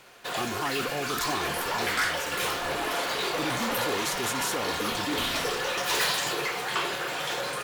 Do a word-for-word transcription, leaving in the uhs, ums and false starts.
I'm hired all the time for advertising campaigns, but a deep voice doesn't sell B two B.